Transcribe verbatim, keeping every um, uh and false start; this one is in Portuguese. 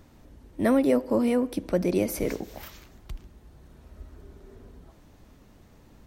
Não lhe ocorreu que poderia ser oco.